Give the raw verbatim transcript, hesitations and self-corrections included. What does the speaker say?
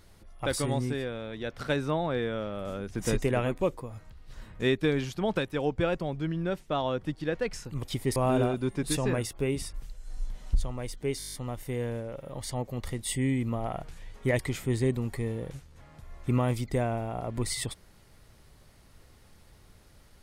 T'as commencé euh, il y a treize ans et euh, c'était la époque quoi. Et justement t'as été repéré toi en deux mille neuf par euh, Tequila Tex qui fait ça de, de T T C sur MySpace. Sur MySpace on a fait, euh, on s'est rencontrés dessus, il m'a, il a ce que je faisais donc euh, il m'a invité à, à bosser sur